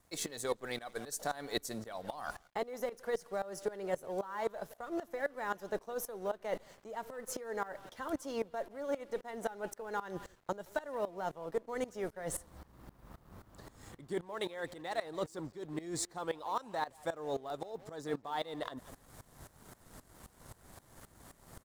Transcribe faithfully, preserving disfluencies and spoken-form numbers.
is opening up, and this time it's in Del Mar. And News eight's Chris Groh is joining us live from the fairgrounds with a closer look at the efforts here in our county, but really it depends on what's going on on the federal level. Good morning to you, Chris. Good morning, Eric and Netta, and look, some good news coming on that federal level. President Biden